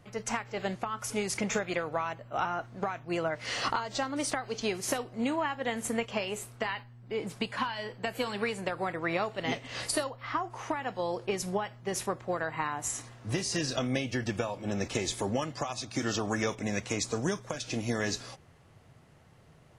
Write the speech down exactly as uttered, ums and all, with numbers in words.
Detective and Fox News contributor Rod, uh, Rod Wheeler. Uh, John, let me start with you. So new evidence in the case that is because that's the only reason they're going to reopen it. Yeah. So how credible is what this reporter has? This is a major development in the case. For one, prosecutors are reopening the case. The real question here is,